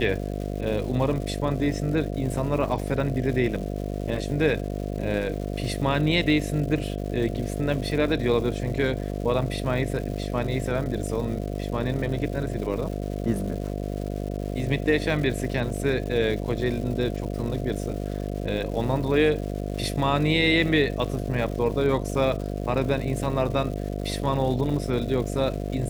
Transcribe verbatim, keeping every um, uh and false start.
ki e, umarım pişman değilsindir, insanları affeden biri değilim. Yani şimdi e, pişmaniye değilsindir e, gibisinden bir şeyler de diyor olabilir. Çünkü bu adam pişmaniyeyi, pişmaniyeyi seven birisi. Onun pişmaniyenin memleketi neresiydi bu arada? İzmit. İzmit'te yaşayan birisi. Kendisi e, Kocaeli'nde çok tanıdık birisi. E, ondan dolayı pişmaniyeye mi atıf mı yaptı orada, yoksa harbiden insanlardan pişman olduğunu mu söyledi, yoksa insan